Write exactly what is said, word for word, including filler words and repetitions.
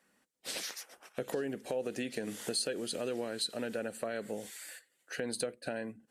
According to Paul the deacon, the site was otherwise unidentifiable, transductine